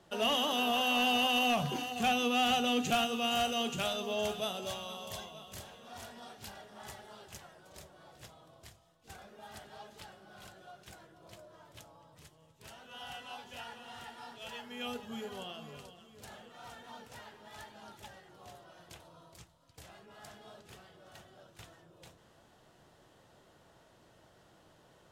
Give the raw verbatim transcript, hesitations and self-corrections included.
کربلا کربلا کربلا میاد بوی محمد